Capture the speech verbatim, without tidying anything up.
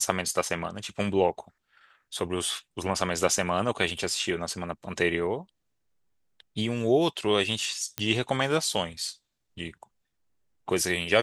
lançamentos da semana, tipo um bloco sobre os, os lançamentos da semana, o que a gente assistiu na semana anterior, e um outro a gente de recomendações, de coisas que a gente já